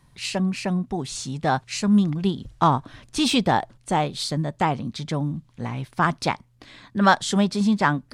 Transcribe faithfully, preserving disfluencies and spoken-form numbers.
生生不息的生命力啊，继续的在神的带领之中来发展。那么淑梅执行长